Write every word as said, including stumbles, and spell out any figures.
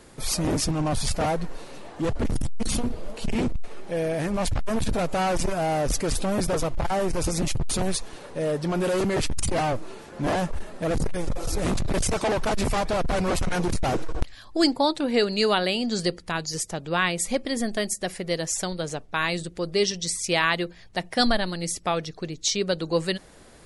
Ciência no nosso estado, e é preciso que é, nós podemos tratar as, as questões das A P A Es, dessas instituições, é, de maneira emergencial, né? Elas, a gente precisa colocar de fato a A P A E no orçamento do estado. O encontro reuniu, além dos deputados estaduais, representantes da Federação das A P A Es, do Poder Judiciário, da Câmara Municipal de Curitiba, do governo